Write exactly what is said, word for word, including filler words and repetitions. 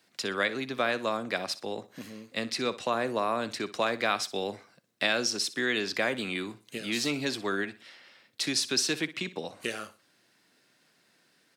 to rightly divide law and gospel, mm-hmm. and to apply law and to apply gospel as the Spirit is guiding you, yes. using His Word to specific people. Yeah.